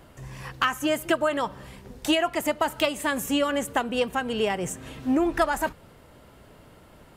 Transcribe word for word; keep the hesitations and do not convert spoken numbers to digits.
Así es que, bueno, quiero que sepas que hay sanciones también familiares. Nunca vas a